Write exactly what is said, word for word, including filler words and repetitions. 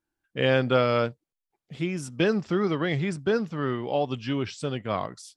And uh, he's been through the ring. He's been through all the Jewish synagogues.